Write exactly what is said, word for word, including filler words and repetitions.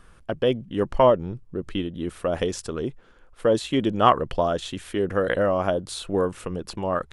"I beg your pardon," repeated Euphra hastily, for as Hugh did not reply, she feared her arrow had swerved from its mark.